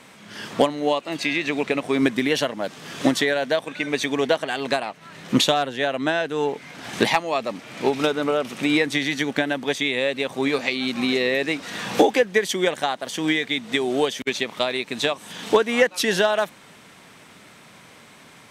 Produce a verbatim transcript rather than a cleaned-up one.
والمواطن تيجي تيقول لك انا خويا ما ديرليش الرماد، وانت راه داخل كما تيقولوا داخل على القرعه مشارجي رماد والحمواضم، وبنادم راه الكليان تيجي تيقول لك انا بغا شي هادي اخويا وحيد لي هادي، وكدير شويه الخاطر شويه كيديو هو شويه تيبقى ليك انت، وهذه هي التجاره.